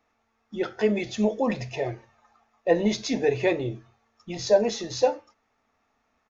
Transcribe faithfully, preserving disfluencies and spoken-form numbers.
Yeqqim yettmuqul-d kan, allen-is d tiberkanin, yelsa iselsa.